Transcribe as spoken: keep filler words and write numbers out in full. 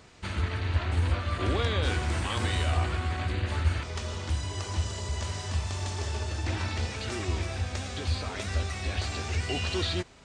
Win, Mamiya. To decide the destiny.